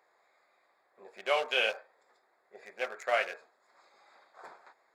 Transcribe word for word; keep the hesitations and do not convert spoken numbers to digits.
And if you don't, uh, if you've never tried it,